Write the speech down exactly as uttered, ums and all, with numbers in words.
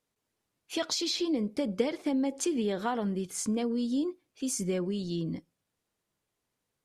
Tiqcicin n taddart ama d tid yeɣɣaren di tesnawiyin tisdawiyin.